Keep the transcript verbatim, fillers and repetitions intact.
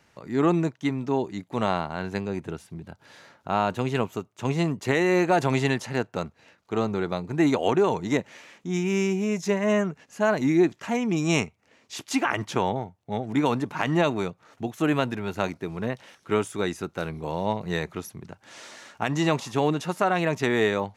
어, 이런 느낌도 있구나 하는 생각이 들었습니다. 아, 정신없었, 정신, 제가 정신을 차렸던 그런 노래방. 근데 이게 어려워. 이게, 이젠 사랑, 이게 타이밍이 쉽지가 않죠. 어, 우리가 언제 봤냐고요. 목소리만 들으면서 하기 때문에 그럴 수가 있었다는 거. 예, 그렇습니다. 안진영 씨, 저 오늘 첫사랑이랑 재회예요.